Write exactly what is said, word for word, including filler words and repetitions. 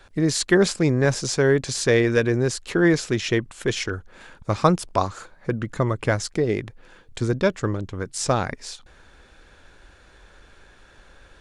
It is scarcely necessary to say that in this curiously shaped fissure, the Hansbach had become a cascade, to the detriment of its size.